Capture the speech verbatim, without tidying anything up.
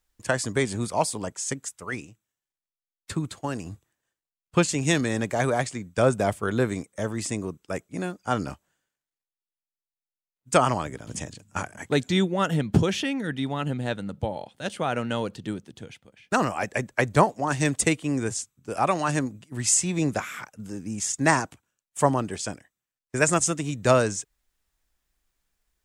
Tyson Bagent, who's also like six three, two twenty, pushing him in, a guy who actually does that for a living every single, like, you know, I don't know. I don't want to get on a tangent. I, I, like, do you want him pushing or do you want him having the ball? That's why I don't know what to do with the tush push. No, no, I, I, I don't want him taking this. The, I don't want him receiving the the, the snap from under center because that's not something he does